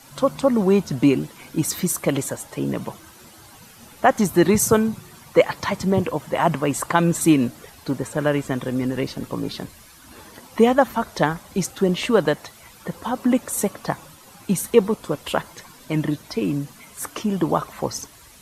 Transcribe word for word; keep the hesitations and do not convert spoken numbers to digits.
total wage bill is fiscally sustainable. That is the reason the attachment of the advice comes in to the Salaries and Remuneration Commission. The other factor is to ensure that the public sector is able to attract and retain skilled workforce